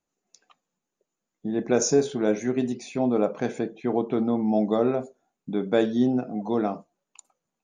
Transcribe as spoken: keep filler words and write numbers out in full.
Il est placé sous la juridiction de la préfecture autonome mongole de Baïin-Golin.